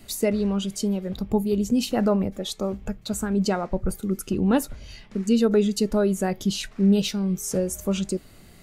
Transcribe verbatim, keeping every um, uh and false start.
w serii możecie, nie wiem, to powielić nieświadomie też, to tak czasami działa po prostu ludzki umysł. Gdzieś obejrzycie to i za jakiś miesiąc stworzycie